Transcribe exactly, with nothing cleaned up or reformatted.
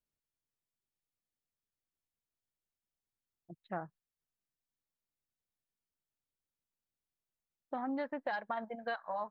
अच्छा। तो हम जैसे चार पांच दिन का ऑफ